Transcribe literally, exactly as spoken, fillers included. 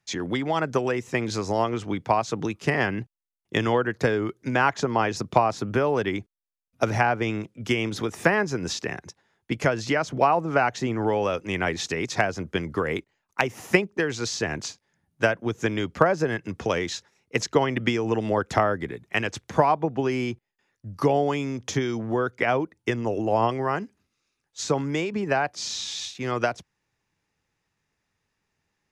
Here. We want to delay things as long as we possibly can in order to maximize the possibility of having games with fans in the stands. Because, yes, while the vaccine rollout in the United States hasn't been great, I think there's a sense that with the new president in place, it's going to be a little more targeted. And it's probably going to work out in the long run. So maybe that's, you know, that's